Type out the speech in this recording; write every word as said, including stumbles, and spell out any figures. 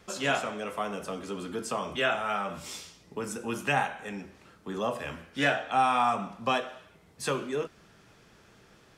Yeah. So I'm gonna find that song because it was a good song. Yeah. Um, was was that, and we love him. Yeah. Um, but so you.